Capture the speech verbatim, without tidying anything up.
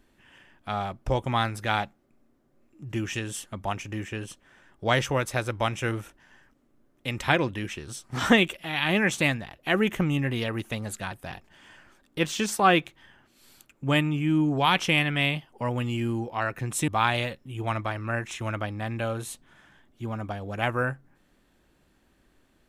Uh, Pokemon's got douches, a bunch of douches. Weiss Schwarz has a bunch of entitled douches. Like, I understand that. Every community, everything has got that. It's just like when you watch anime or when you are consumed by it, you want to buy merch, you want to buy Nendos, you want to buy whatever.